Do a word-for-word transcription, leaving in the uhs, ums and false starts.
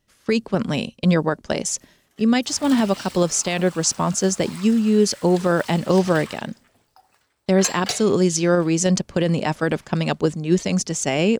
frequently in your workplace, you might just want to have a couple of standard responses that you use over and over again. There is absolutely zero reason to put in the effort of coming up with new things to say